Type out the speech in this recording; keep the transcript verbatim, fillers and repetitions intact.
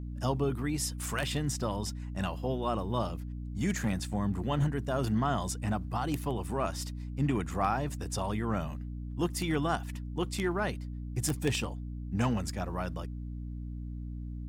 elbow grease, fresh installs, and a whole lot of love, you transformed one hundred thousand miles and a body full of rust into a drive that's all your own. Look to your left. Look to your right. It's official. No one's got a ride like